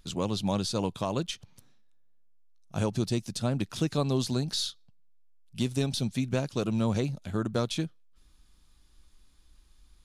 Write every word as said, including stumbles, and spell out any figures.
as well as Monticello College. I hope you'll take the time to click on those links, give them some feedback, let them know, hey, I heard about you.